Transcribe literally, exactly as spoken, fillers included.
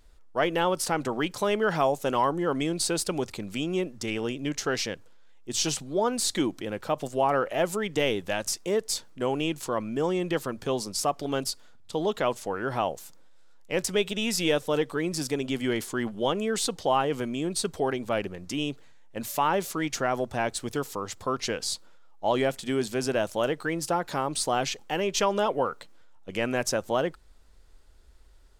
Right now, it's time to reclaim your health and arm your immune system with convenient daily nutrition. It's just one scoop in a cup of water every day. That's it. No need for a million different pills and supplements to look out for your health. And to make it easy, Athletic Greens is going to give you a free one-year supply of immune-supporting vitamin D and five free travel packs with your first purchase. All you have to do is visit athletic greens dot com slash N H L network. Again, that's athletic